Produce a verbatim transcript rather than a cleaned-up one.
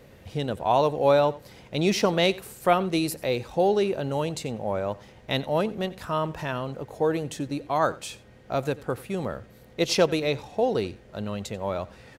hin of olive oil, and you shall make from these a holy anointing oil, an ointment compound according to the art of the perfumer. It shall be a holy anointing oil.